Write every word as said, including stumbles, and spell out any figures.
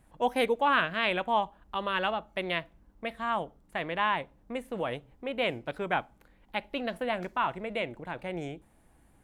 โอเคกูก็หาให้แล้วพอเอามาแล้วแบบเป็นไงไม่เข้าใส่ไม่ได้ไม่สวยไม่เด่นแต่คือแบบ acting นักแสดงหรือเปล่าที่ไม่เด่นกูถามแค่นี้